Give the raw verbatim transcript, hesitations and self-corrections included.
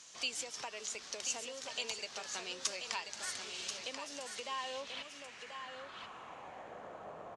Noticias para el sector salud en el departamento de Caldas. Hemos logrado, hemos logrado